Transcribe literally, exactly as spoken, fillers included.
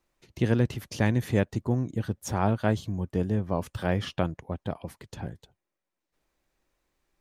Die relativ kleine Fertigung ihrer zahlreichen Modelle war auf drei Standorte aufgeteilt.